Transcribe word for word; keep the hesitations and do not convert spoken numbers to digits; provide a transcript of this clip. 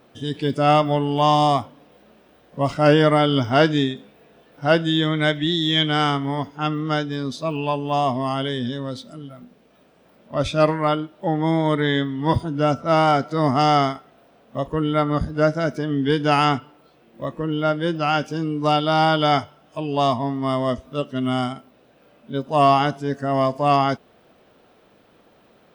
كتاب الله، وخير الهدي هدي نبينا محمد صلى الله عليه وسلم، وشر الأمور محدثاتها، وكل محدثة بدعة، وكل بدعة ضلالة. اللهم وفقنا لطاعتك وطاعة